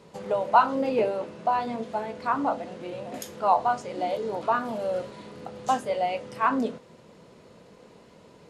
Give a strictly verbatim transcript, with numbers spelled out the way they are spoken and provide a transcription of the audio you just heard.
Lỗ băng bây giờ ba nhân ba khám ở bệnh viện có bác sĩ lấy lỗ băng bác sĩ lấy khám nhịp